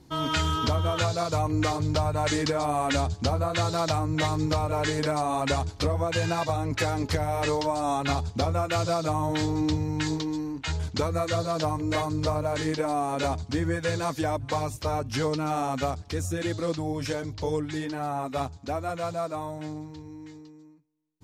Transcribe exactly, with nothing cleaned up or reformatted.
Da da da da dam dam da da di da da da da da da dam dam da da di da da. Trovate una panca in carovana. Da da da da dam. Da da da da dam dam da da di da da. Vivete una fiaba stagionata che si riproduce impollinata. Da da da da dam.